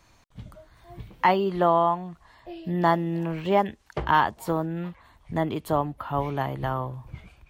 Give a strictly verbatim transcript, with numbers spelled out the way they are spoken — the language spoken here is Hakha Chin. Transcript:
Ei lawng nan rianh ahcun nan i cawm kho lai lo.